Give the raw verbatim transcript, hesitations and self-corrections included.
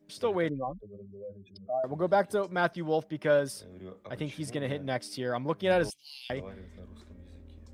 Still waiting on. All right, we'll go back to Matthew Wolf because I think he's going to hit next here. I'm looking at his